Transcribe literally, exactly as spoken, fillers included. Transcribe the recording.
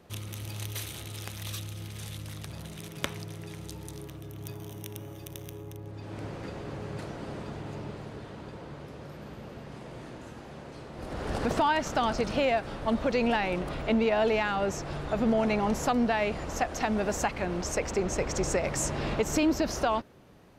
The fire started here on Pudding Lane in the early hours of a morning on Sunday, September the second, sixteen sixty-six. It seems to have started